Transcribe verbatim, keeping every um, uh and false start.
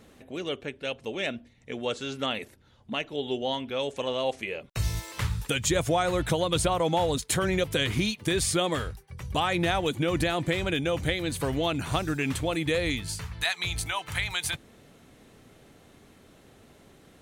Wheeler picked up the win. It was his ninth. Michael Luongo, Philadelphia. The Jeff Weiler Columbus Auto Mall is turning up the heat this summer. Buy now with no down payment and no payments for one hundred twenty days. That means no payments.